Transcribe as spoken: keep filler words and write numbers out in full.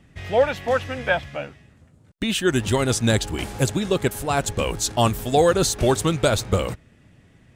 Florida Sportsman Best Boat. Be sure to join us next week as we look at flats boats on Florida Sportsman Best Boat.